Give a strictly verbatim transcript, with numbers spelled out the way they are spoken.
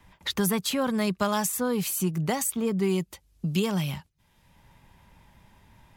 что за черной полосой всегда следует белая.